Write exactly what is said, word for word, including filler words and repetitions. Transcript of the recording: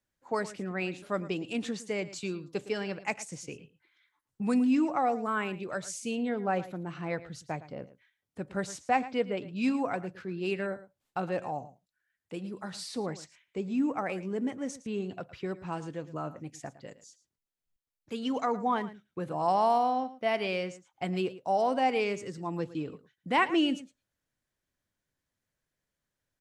course can range from being interested to the feeling of ecstasy. When you are aligned, you are seeing your life from the higher perspective, the perspective that you are the creator of it all, that you are source, that you are a limitless being of pure positive love and acceptance, that you are one with all that is, and the all that is is one with you. That means